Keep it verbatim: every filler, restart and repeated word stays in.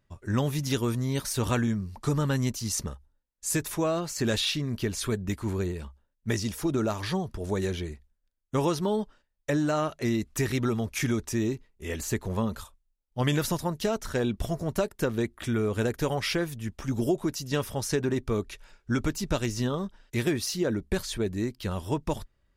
L'envie d'y revenir se rallume comme un magnétisme. Cette fois, c'est la Chine qu'elle souhaite découvrir. Mais il faut de l'argent pour voyager. Heureusement, elle là est terriblement culottée et elle sait convaincre. En mille neuf cent trente-quatre, elle prend contact avec le rédacteur en chef du plus gros quotidien français de l'époque, Le Petit Parisien, et réussit à le persuader qu'un reporter